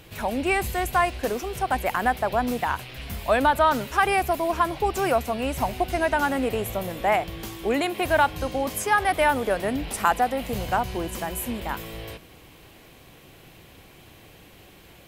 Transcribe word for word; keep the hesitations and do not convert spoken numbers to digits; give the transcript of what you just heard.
경기에 쓸 사이클을 훔쳐가지 않았다고 합니다. 얼마 전 파리에서도 한 호주 여성이 성폭행을 당하는 일이 있었는데 올림픽을 앞두고 치안에 대한 우려는 잦아들 기미가 보이질 않습니다.